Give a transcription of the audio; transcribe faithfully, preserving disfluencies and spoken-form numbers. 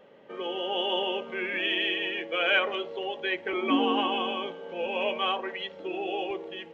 L'eau puis verse son éclat comme un ruisseau qui